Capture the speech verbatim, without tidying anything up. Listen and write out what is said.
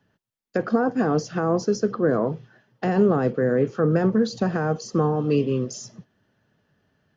The clubhouse houses a grill and library for members to have small meetings.